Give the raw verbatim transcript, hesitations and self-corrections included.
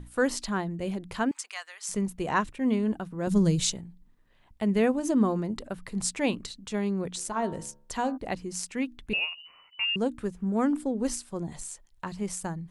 first time they had come together since the afternoon of revelation, and there was a moment of constraint during which Silas tugged at his streaked beard, looked with mournful wistfulness at his son.